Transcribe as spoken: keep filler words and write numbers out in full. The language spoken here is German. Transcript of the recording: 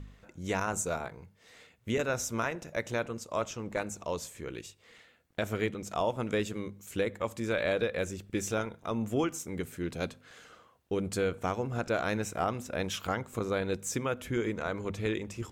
Ja sagen. Wie er das meint, erklärt uns Odd schon ganz ausführlich. Er verrät uns auch, an welchem Fleck auf dieser Erde er sich bislang am wohlsten gefühlt hat. Und äh, warum hat er eines Abends einen Schrank vor seine Zimmertür in einem Hotel in Tirol